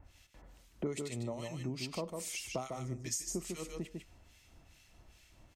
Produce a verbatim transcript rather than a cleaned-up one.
Durch den neuen Duschkopf sparen Sie bis zu vierzig